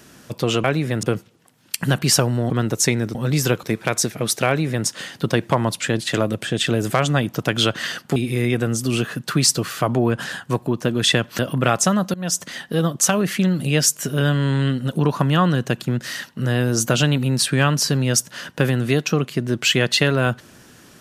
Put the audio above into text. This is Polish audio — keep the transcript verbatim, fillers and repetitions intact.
o to, że brali, więc napisał mu rekomendacyjny list tej pracy w Australii, więc tutaj pomoc przyjaciela do przyjaciela jest ważna i to także jeden z dużych twistów fabuły wokół tego się obraca. Natomiast no, cały film jest um, uruchomiony takim um, zdarzeniem inicjującym. Jest pewien wieczór, kiedy przyjaciele